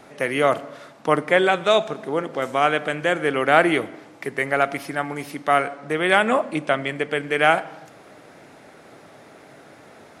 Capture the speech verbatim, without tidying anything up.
exterior. ¿Por qué en las dos? Porque bueno, pues va a depender del horario que tenga la piscina municipal de verano y también dependerá